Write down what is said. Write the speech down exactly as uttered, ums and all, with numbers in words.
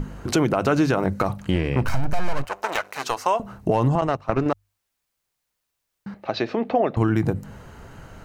점이 낮아지지 않을까. 예. 강달러가 조금 약해져서 원화나 다른 나라 다시 숨통을 돌리는